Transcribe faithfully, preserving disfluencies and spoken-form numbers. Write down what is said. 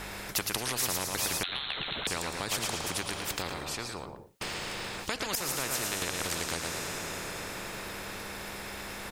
Это тоже сама по себе сериала «Паченко» будет второй сезон. Поэтому создатели развлекательного